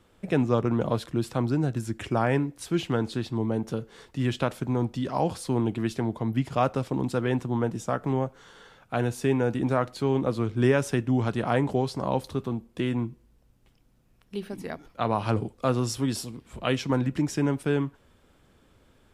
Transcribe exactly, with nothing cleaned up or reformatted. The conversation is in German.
Gänsehaut in mir ausgelöst haben, sind halt diese kleinen zwischenmenschlichen Momente, die hier stattfinden und die auch so eine Gewichtung bekommen, wie gerade der von uns erwähnte Moment. Ich sage nur, eine Szene, die Interaktion, also Léa Seydoux hat hier einen großen Auftritt und den liefert sie ab. Aber hallo, also es ist wirklich so, eigentlich schon meine Lieblingsszene im Film.